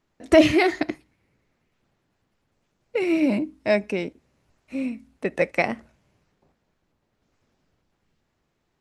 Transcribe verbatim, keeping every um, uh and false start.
Ok, te toca.